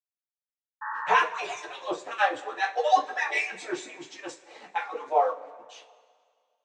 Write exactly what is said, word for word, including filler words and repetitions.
How do we handle those times when that ultimate answer seems just out of our reach?